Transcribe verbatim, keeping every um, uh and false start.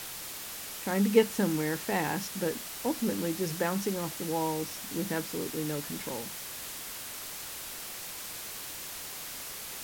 trying to get somewhere fast, but ultimately just bouncing off the walls with absolutely no control.